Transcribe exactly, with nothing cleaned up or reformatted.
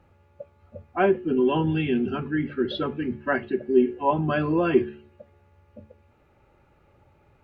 I've been lonely and hungry for something practically all my life.